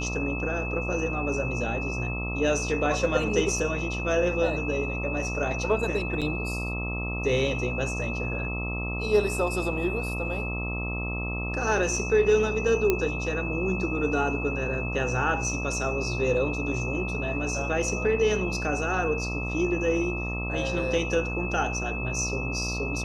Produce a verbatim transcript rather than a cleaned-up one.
também pra, pra fazer novas amizades, né? E as de baixa manutenção a gente vai levando é. daí, né? Que é mais prático. Você tem primos? Tem, tem bastante. Uhum. E eles são seus amigos também? Cara, se perdeu na vida adulta. A gente era muito grudado quando era piazada, assim, passava os verão tudo junto, né? Mas ah, vai ah. se perdendo. Uns casaram, outros com filho, daí a gente é... não tem tanto contato, sabe? Mas somos, somos